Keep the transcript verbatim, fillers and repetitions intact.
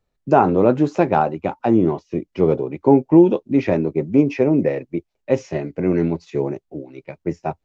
dando la giusta carica ai nostri giocatori. Concludo dicendo che vincere un derby è sempre un'emozione unica. Questa